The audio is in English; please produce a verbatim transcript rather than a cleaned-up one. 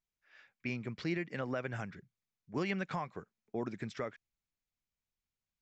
Being completed in eleven hundred, William the Conqueror ordered the construction